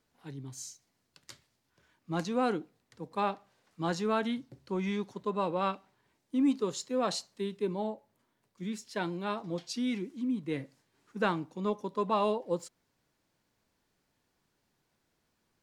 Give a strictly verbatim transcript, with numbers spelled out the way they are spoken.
あります。交わるとか交わりという言葉は意味としては知っていても、クリスチャンが用いる意味で普段この言葉をお伝え